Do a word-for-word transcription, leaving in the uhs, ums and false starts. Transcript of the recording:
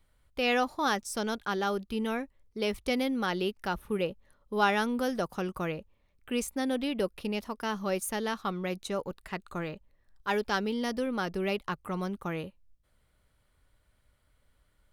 তেৰ শ আঠ চনত আলাউদ্দিনৰ লেফটেনেণ্ট মালিক কাফুৰে ৱাৰাংগল দখল কৰে, কৃষ্ণা নদীৰ দক্ষিণে থকা হয়শালা সাম্ৰাজ্য উৎখাত কৰে আৰু তামিলনাডুৰ মাদুৰাইত আক্ৰমণ কৰে।